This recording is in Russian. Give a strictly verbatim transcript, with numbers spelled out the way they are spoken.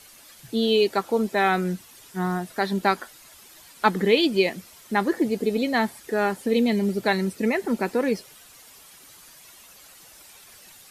и каком-то, скажем так, апгрейде на выходе привели нас к современным музыкальным инструментам, которые